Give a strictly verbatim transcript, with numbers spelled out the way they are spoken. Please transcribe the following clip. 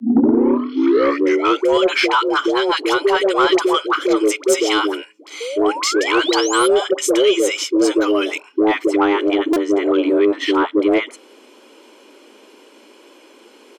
Mark wurde starb nach langer Krankheit im Alter von achtundsiebzig Jahren. Und die Anteilnahme ist riesig, Sönke Röhling. Der F C Bayern-Präsident Uli Hoeneß schreibt die Welt.